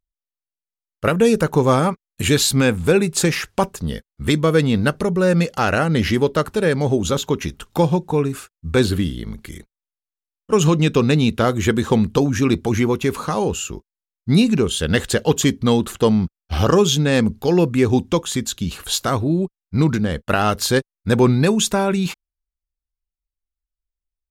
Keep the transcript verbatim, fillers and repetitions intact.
Pravda je taková, že jsme velice špatně vybaveni na problémy a rány života, které mohou zaskočit kohokoliv bez výjimky. Rozhodně to není tak, že bychom toužili po životě v chaosu. Nikdo se nechce ocitnout v tom hrozném koloběhu toxických vztahů, nudné práce nebo neustálých